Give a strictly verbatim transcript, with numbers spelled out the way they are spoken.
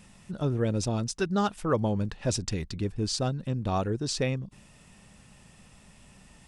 of the Renaissance did not for a moment hesitate to give his son and daughter the same